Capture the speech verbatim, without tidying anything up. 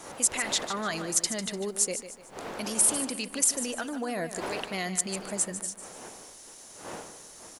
His patched eye was turned towards it, and he seemed to be blissfully unaware of the great man's near presence.